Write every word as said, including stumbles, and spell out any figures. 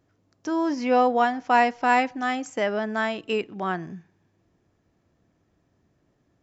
two zero one five five nine seven nine eight one